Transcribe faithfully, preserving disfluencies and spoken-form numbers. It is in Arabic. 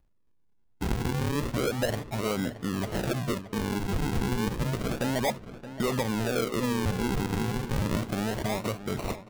يقدر المتردد النبض يقدر ان هو يقول